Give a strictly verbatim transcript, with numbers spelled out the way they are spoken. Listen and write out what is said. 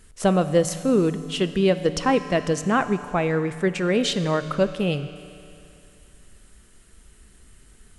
Some of this food should be of the type that does not require refrigeration or cooking.